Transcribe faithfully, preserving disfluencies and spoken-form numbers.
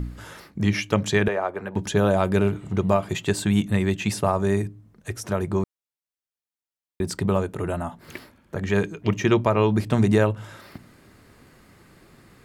Když tam přijede Jágr, nebo přijel Jágr v dobách ještě svý největší slávy extraligový, vždycky byla vyprodaná. Takže určitou paralelu bych tam viděl.